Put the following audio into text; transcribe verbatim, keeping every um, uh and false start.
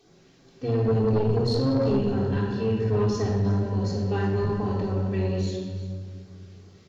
There will be also be an acute force and not for survival for the operation.